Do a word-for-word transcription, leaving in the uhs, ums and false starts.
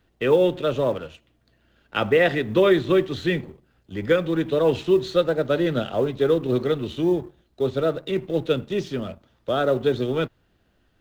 e outras obras. A B R duzentos e oitenta e cinco, ligando o litoral sul de Santa Catarina ao interior do Rio Grande do Sul, considerada importantíssima para o desenvolvimento.